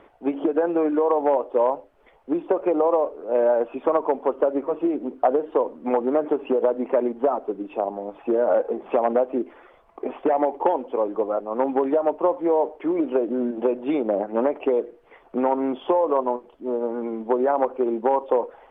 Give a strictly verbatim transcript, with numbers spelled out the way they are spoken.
richiedendo il loro voto, visto che loro eh, si sono comportati così, adesso il movimento si è radicalizzato, diciamo, si è, siamo andati, stiamo contro il governo, non vogliamo proprio più il, re, il regime, non è che non solo non, eh, vogliamo che il voto